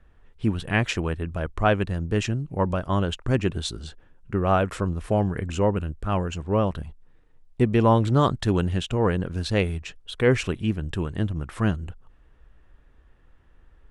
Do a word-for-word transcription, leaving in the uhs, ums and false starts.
He was actuated by private ambition or by honest prejudices, derived from the former exorbitant powers of royalty. It belongs not to an historian of his age, scarcely even to an intimate friend.